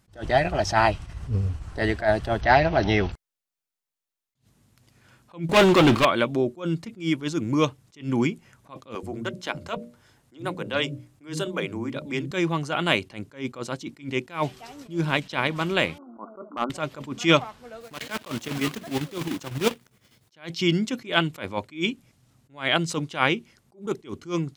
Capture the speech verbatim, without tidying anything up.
cho trái rất là sai, ừ. cho, cho trái rất là nhiều. Hồng quân còn được gọi là bồ quân thích nghi với rừng mưa trên núi hoặc ở vùng đất chảng thấp. Những năm gần đây, người dân Bảy Núi đã biến cây hoang dã này thành cây có giá trị kinh tế cao như hái trái bán lẻ hoặc xuất bán sang Campuchia. Mặt khác còn chế biến thức uống tiêu thụ trong nước. Trái chín trước khi ăn phải vò kỹ. Ngoài ăn sống trái, cũng được tiểu thương